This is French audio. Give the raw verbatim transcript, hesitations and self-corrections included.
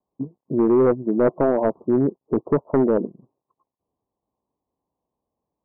Il est l'élève de Nathan Racine et Kirsten Darling.